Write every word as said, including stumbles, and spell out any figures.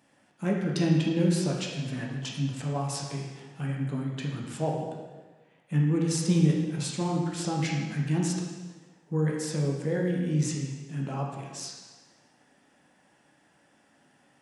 I pretend to no such advantage in the philosophy I am going to unfold, and would esteem it a strong presumption against it, were it so very easy and obvious.